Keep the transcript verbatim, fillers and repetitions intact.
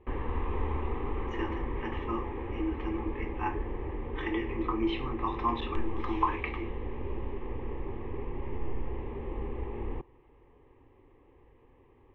Certaines plateformes, et notamment PayPal, prélèvent une commission importante sur le montant collecté.